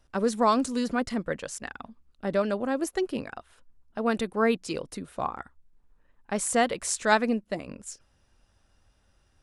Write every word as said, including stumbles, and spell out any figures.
I was wrong to lose my temper just now. I don't know what I was thinking of. I went a great deal too far. I said extravagant things.